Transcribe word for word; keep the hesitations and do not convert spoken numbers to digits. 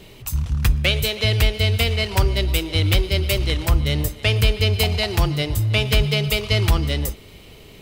Benden den benden benden monden benden benden benden monden benden den den den monden benden den benden monden